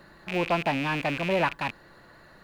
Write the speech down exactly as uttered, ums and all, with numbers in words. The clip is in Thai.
กูตอนแต่งงานกันก็ไม่ได้รักกัน